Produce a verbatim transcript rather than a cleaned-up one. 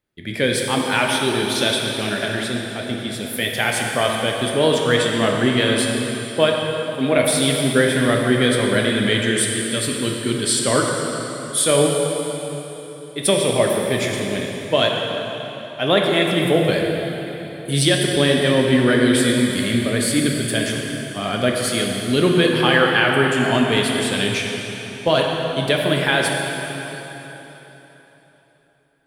Because I'm absolutely obsessed with Gunnar Henderson. I think he's a fantastic prospect, as well as Grayson Rodriguez. But from what I've seen from Grayson Rodriguez already in the majors, it doesn't look good to start. So it's also hard for pitchers to win it. But I like Anthony Volpe. He's yet to play an M L B regular season game, but I see the potential. Uh, I'd like to see a little bit higher average and on-base percentage, but he definitely has